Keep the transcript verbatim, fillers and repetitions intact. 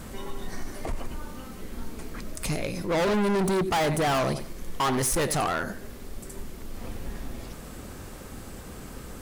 Okay, Rolling in the Deep by Adele on the sitar.